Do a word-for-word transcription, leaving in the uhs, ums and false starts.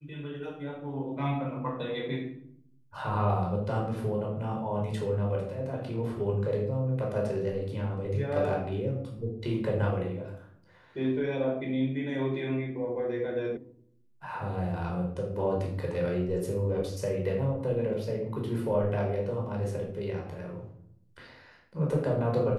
तीन बजे तक भी आपको काम करना पड़ता है क्या फिर? हाँ मतलब हमें फ़ोन अपना ऑन ही छोड़ना पड़ता है ताकि वो फ़ोन करे तो हमें पता चल जाए कि हाँ भाई दिक्कत यार आ गई है तो वो ठीक करना पड़ेगा। फिर तो यार आपकी नींद भी नहीं होती होंगी प्रॉपर देखा जाए तो। हाँ यार मतलब बहुत दिक्कत है भाई, जैसे वो वेबसाइट है ना, मतलब अगर वेबसाइट में कुछ भी फॉल्ट आ गया तो हमारे सर पे ही आता है वो। तो मतलब करना तो